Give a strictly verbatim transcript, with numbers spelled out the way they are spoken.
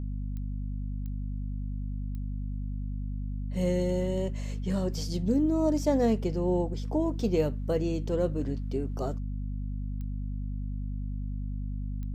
へえ、いや、私自分のあれじゃないけど、飛行機でやっぱりトラブルっていうか、